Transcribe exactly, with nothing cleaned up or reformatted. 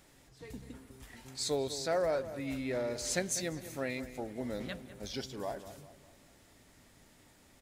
So, Sarah, the uh, Sensium frame for women yep. has just arrived.